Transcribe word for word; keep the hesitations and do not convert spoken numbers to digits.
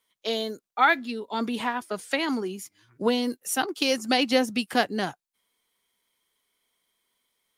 and argue on behalf of families when some kids may just be cutting up.